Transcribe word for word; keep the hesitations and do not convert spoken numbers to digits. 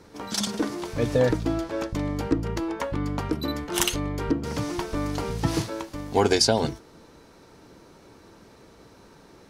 Right there. What are they selling?